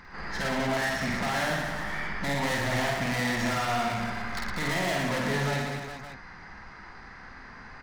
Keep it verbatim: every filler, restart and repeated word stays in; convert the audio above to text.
So it won't actually fire. Anyways, what happened is, um, it ran, but there's like